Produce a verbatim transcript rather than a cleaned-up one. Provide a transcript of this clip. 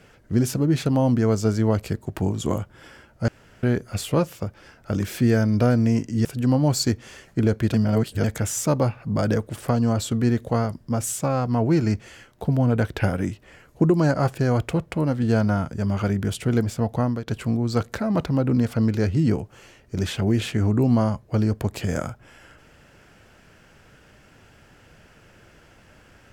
vilisababisha maombi ya wazazi wake kupuuzwa. Aswath alifia ndani ya Jumamosi iliyopita miaka saba baada ya kufanywa asubiri kwa masaa mawili kumwona daktari. Huduma ya afya ya watoto na vijana ya Magharibi Australia imesema kwamba itachunguza kama tamaduni ya familia hiyo ilishawishi huduma waliopokea.